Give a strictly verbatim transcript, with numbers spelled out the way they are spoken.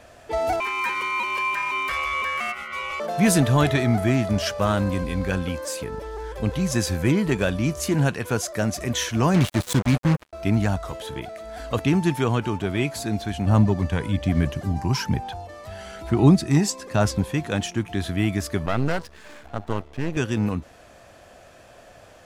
Wir sind heute im wilden Spanien in Galizien. Und dieses wilde Galizien hat etwas ganz Entschleunigtes zu bieten, den Jakobsweg. Auf dem sind wir heute unterwegs, inzwischen Hamburg und Tahiti mit Udo Schmidt. Für uns ist Carsten Fick ein Stück des Weges gewandert, hat dort Pilgerinnen und